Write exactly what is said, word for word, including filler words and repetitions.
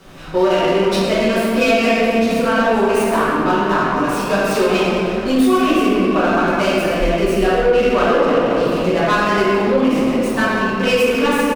Ora che un cittadino spiega che uffici sulla lavoro che stanno valutando la situazione, in suo mese di la partenza degli attesi lavori, qualora notifiche da parte del comune su restanti imprese